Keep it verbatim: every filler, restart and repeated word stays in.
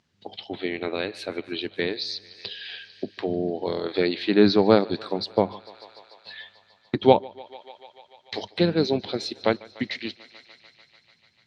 pour trouver une adresse avec le G P S ou pour euh, vérifier les horaires de transport. Et toi, pour quelle raison principale utilises